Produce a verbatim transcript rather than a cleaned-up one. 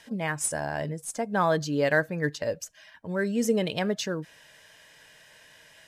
NASA and its technology at our fingertips, and we're using an amateur